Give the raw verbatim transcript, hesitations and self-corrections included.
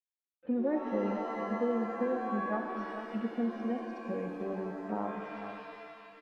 Conversely, if a willing person drops, he becomes necessary to willing stars.